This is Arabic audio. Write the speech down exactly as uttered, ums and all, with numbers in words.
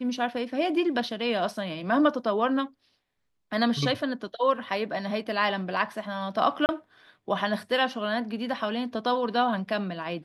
في مش عارفة إيه، فهي دي البشرية أصلًا، يعني مهما تطوّرنا أنا مش إمم. شايفة إن التطوّر هيبقى نهاية العالم، بالعكس إحنا هنتأقلم وهنخترع شغلانات جديدة حوالين التطوّر ده وهنكمّل عادي.